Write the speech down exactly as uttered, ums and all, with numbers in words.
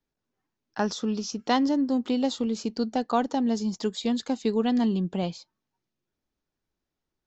Els sol·licitants han d'omplir la sol·licitud d'acord amb les instruccions que figuren en l'imprès.